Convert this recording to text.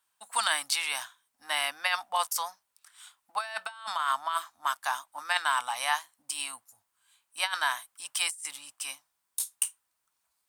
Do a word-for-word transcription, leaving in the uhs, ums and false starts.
ukwu Naịjirịa na-eme mkpọtụ bụ ebe a ma ama maka omenala ya dị egwu yana ike siri ike.